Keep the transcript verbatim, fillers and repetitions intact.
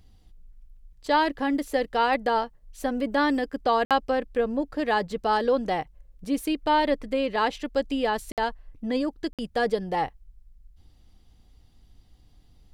झारखंड सरकार दा संविधानक तौरा पर प्रमुख राज्यपाल होंदा ऐ, जिसी भारत दे राश्ट्रपति आसेआ नयुक्त कीता जंदा ऐ।